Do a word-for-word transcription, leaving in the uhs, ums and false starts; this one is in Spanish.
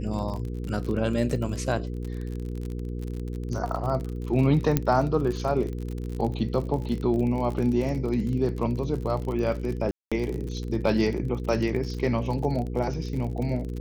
no, naturalmente no me sale. Nada, uno intentando le sale. Poquito a poquito uno va aprendiendo y, y de pronto se puede apoyar de talleres, de talleres, los talleres que no son como clases, sino como